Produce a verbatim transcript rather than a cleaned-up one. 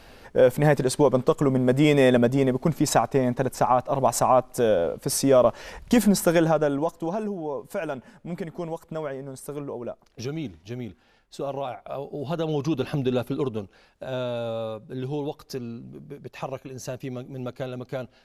في نهاية الأسبوع بنتقلوا من مدينة لمدينة، بيكون في ساعتين ثلاث ساعات أربع ساعات في السيارة، كيف نستغل هذا الوقت وهل هو فعلا ممكن يكون وقت نوعي إنه نستغله أو لا؟ جميل جميل، سؤال رائع، وهذا موجود الحمد لله في الأردن، آه اللي هو الوقت اللي بيتحرك الإنسان فيه من مكان لمكان